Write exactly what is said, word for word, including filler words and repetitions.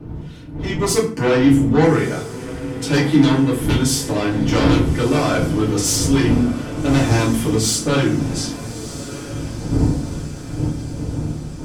He was a brave warrior, taking on the Philistine giant Goliath with a sling and a handful of stones.